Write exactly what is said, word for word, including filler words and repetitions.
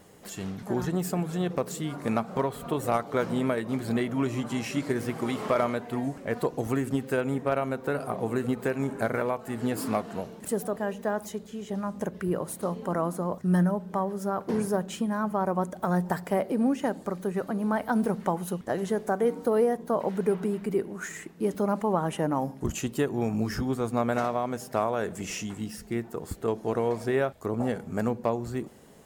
Kouření samozřejmě patří k naprosto základním a jedním z nejdůležitějších rizikových parametrů. Je to ovlivnitelný parametr a ovlivnitelný relativně snadno. Přesto každá třetí žena trpí osteoporózou. Menopauza už začíná varovat, ale také i muže, protože oni mají andropauzu. Takže tady to je to období, kdy už je to napováženou. Určitě u mužů zaznamenáváme stále vyšší výskyt osteoporózy a kromě menopauzy